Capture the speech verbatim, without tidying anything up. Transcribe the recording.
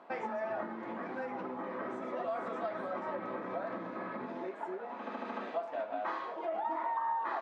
Thanks, man. This is what ours was like when I was there, right? They see it? They must have had it.